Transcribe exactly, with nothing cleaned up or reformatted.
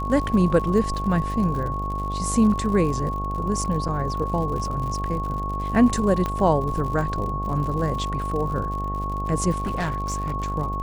"Let me but lift my finger." She seemed to raise it, the listener's eyes were always on his paper, and to let it fall with a rattle on the ledge before her, as if the axe had dropped.